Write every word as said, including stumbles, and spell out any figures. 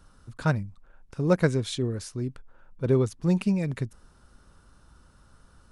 of cunning, to look as if she were asleep, but it was blinking and could